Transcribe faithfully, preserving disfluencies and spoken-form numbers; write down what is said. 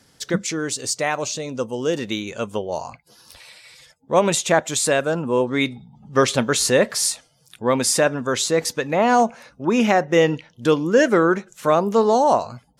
scriptures establishing the validity of the law. Romans chapter seven, we'll read verse number six. Romans seven, verse six, but now we have been delivered from the law,